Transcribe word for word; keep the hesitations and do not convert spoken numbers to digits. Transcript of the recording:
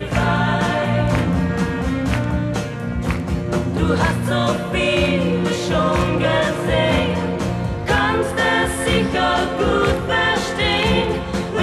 Du hast so viel schon gesehen, kannst es sicher gut verstehen.